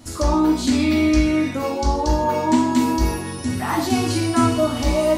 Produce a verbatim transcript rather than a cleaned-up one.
escondido, pra gente não correr